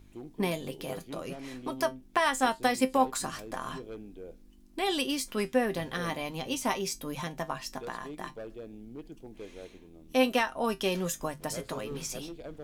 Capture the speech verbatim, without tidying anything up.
Nelli kertoi, mutta pää saattaisi poksahtaa. Nelli istui pöydän ääreen ja isä istui häntä vastapäätä. Enkä oikein usko, että se toimisi.